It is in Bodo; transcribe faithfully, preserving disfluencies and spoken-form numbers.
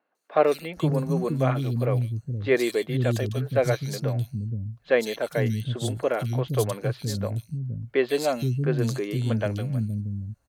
भारतनि गुबुन गुबुन बाहागोफोराव जेरैबायदि जाथायफोर जागासिनो दं, जायनि थाखाय सुबुंफोरा खस्थ' मोनगासिनो दं, बेजों आं गोजोन गैयै मोनदांदोंमोन।